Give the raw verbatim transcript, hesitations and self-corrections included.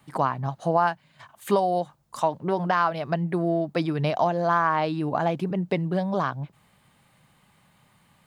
ดีกว่าเนาะเพราะว่าโฟลว์ของดวงดาวเนี่ยมันดูไปอยู่ในออนไลน์อยู่อะไรที่มันเป็นเบื้องหลัง